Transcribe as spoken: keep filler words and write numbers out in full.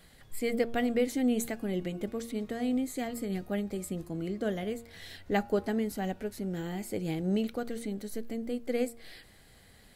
Si es de para inversionista, con el veinte por ciento de inicial serían cuarenta y cinco mil dólares. La cuota mensual aproximada sería de mil cuatrocientos setenta y tres.